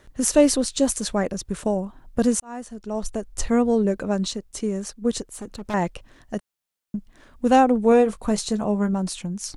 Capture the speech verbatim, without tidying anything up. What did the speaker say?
His face was just as white as before, but his eyes had lost that terrible look of unshed tears which had set her back, at without a word of question or remonstrance.